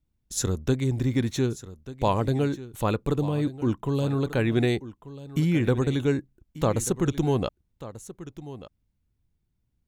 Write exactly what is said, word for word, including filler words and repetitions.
ശ്രദ്ധ കേന്ദ്രീകരിച്ച് പാഠങ്ങൾ ഫലപ്രദമായി ഉൾക്കൊള്ളാനുള്ള കഴിവിനെ ഈ ഇടപെടലുകൾ തടസ്സപ്പെടുത്തുമോന്നാ തടസ്സപ്പെടുത്തുമോന്നാ